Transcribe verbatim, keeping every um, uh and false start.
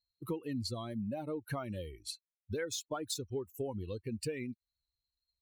enzyme nattokinase. Their spike support formula contains